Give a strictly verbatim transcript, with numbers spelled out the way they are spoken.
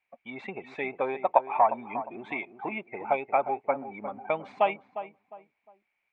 而星期四對德國下議院表示，土耳其係大部分移民向西